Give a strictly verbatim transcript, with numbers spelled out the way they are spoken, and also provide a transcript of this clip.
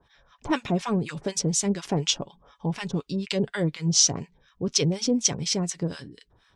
碳排放有分成三个范畴，哦，范畴一跟二跟三。我简单先讲一下这个